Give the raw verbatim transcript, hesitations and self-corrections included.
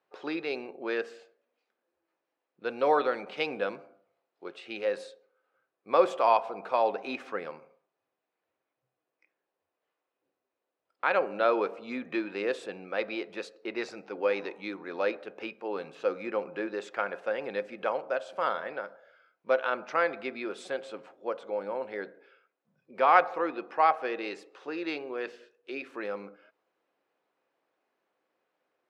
pleading with the northern kingdom, which he has most often called Ephraim. I don't know if you do this, and maybe it just it isn't the way that you relate to people, and so you don't do this kind of thing, and if you don't, that's fine. But I'm trying to give you a sense of what's going on here. God, through the prophet, is pleading with Ephraim